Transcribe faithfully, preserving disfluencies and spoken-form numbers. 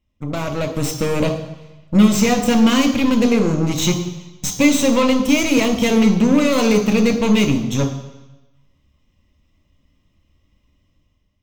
Parla a quest'ora. Non si alza mai prima delle undici, spesso e volentieri anche alle due o alle tre del pomeriggio.